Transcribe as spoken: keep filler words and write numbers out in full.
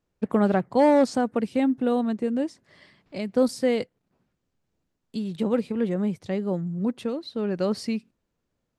con otra cosa, por ejemplo, ¿me entiendes? Entonces, y yo, por ejemplo, yo me distraigo mucho, sobre todo si